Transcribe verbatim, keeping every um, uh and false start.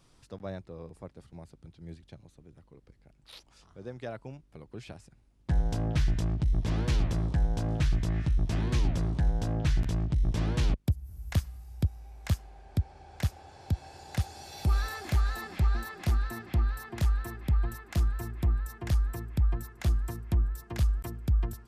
Este o variantă foarte frumoasă pentru Music Channel, o să vezi acolo pe ecran. Vedem chiar acum pe locul șase.